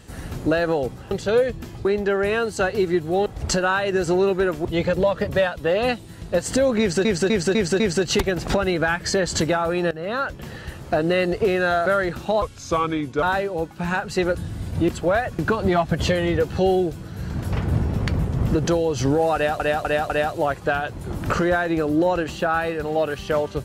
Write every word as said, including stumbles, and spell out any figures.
level. Two, wind around, so if you'd want, today there's a little bit of, you could lock it about there. It still gives the, gives the, gives the, gives the, gives the chickens plenty of access to go in and out. And then in a very hot, sunny day, or perhaps if it, it's wet, you've got the opportunity to pull the doors right out, out, out, out like that, creating a lot of shade and a lot of shelter